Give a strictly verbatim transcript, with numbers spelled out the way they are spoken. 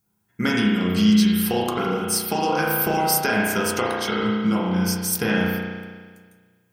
Many Norwegian folk ballads follow a four-stanza structure known as stave.